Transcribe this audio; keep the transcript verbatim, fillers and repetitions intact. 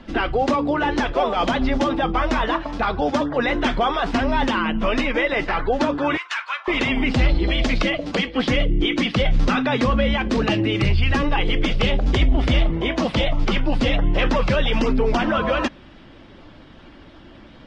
Takuba kulanda konga bachibonza pangala. Takuba kuleta kwa masangala. Tony Vele takuba kulita kwa pirifishe. Ibifishe, bipushe, ipifye. Maka yobe ya kulandire shiranga ipifye. Ipufye, ipufye, ipufye. Epo vyoli mutungwano vyoli.